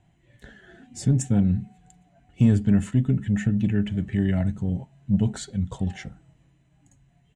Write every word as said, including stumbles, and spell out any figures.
Since then, he has been a frequent contributor to the periodical "Books and Culture".